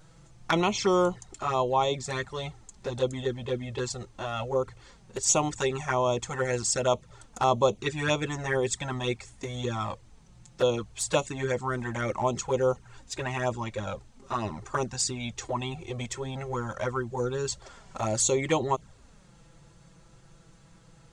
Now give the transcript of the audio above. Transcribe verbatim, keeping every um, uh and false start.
I'm not sure uh, why exactly the W W W doesn't uh, work. It's something how uh, Twitter has it set up, uh, but if you have it in there, it's going to make the uh, the stuff that you have rendered out on Twitter, it's going to have like a um, parenthesis twenty in between where every word is, uh, so you don't want